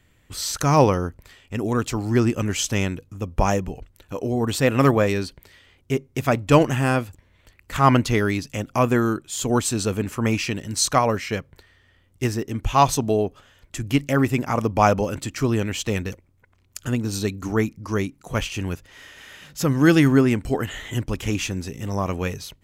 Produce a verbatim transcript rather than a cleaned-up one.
scholar in order to really understand the Bible. Or to say it another way is, if I don't have commentaries and other sources of information and scholarship, is it impossible to get everything out of the Bible and to truly understand it? I think this is a great, great question with some really, really important implications in a lot of ways.